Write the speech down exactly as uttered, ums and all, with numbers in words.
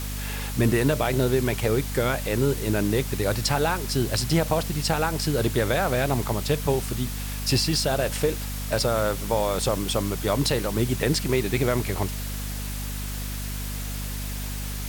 Men det ændrer bare ikke noget ved, at man kan jo ikke gøre andet end at nægte det. Og det tager lang tid. Altså de her poster, de tager lang tid, og det bliver værre og værre, når man kommer tæt på, fordi til sidst så er der et felt, altså, hvor, som, som bliver omtalt, om ikke i danske medier. Det kan være, man kan